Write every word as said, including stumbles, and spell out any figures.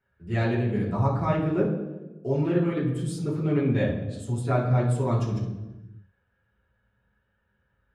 Diğerlerine göre daha kaygılı. Onları böyle bütün sınıfın önünde, işte sosyal kaygısı olan çocuk